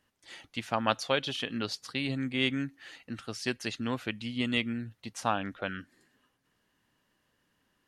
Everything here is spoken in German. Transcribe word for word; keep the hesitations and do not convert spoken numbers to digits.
Die pharmazeutische Industrie hingegen interessiert sich nur für diejenigen, die zahlen können.